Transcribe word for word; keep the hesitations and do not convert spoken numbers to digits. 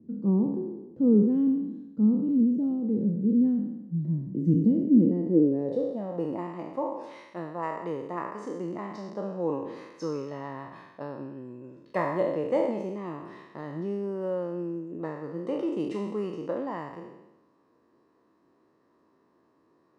có cái thời gian, có cái lý do để ở bên nhau. Dịp Tết người ta thường chúc nhau bình an hạnh phúc, và để tạo cái sự bình an trong tâm hồn, rồi là uh, cảm nhận về Tết như thế nào. Uh, như bà vừa phân tích thì chung quy thì vẫn là cái